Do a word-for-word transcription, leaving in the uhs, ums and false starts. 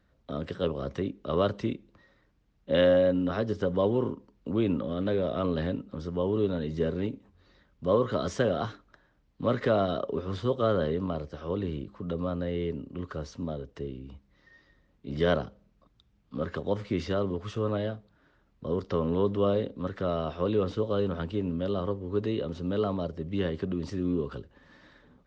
aan ka qayb qaatay abaartii waxaa jirta baabuur weyn oo anaga aan lahayn mise baabuur weyn aan ijaarnay baabuurka asaga ah marka wuxuu soo qaadayay maaragtay xoolihii ku dhammaanayeen dhulkaas maaragtay ijaara marka qofkii shaal buu ku shubanayaa baabuur toban lood waaye marka xoolihii waan soo qaadayn waxaan keenay meelaha roobka ka day amase meelaha maaragtay biyaha ay ka dhowin sidii wiil oo kale